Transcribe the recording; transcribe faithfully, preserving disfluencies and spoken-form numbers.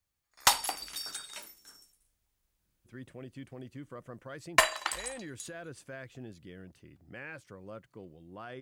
three twenty-two twenty-two for upfront pricing, and your satisfaction is guaranteed. Master Electrical will light